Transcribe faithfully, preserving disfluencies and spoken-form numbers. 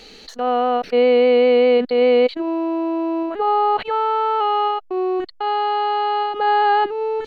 させてしまうよ。